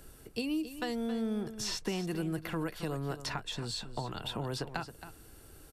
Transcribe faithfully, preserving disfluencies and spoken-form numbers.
anything standard in the curriculum that touches on it, or is it up